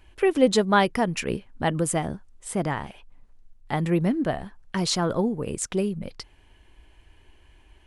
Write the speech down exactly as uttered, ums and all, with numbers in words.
"Privilege of my country, mademoiselle," said I. "And remember, I shall always claim it."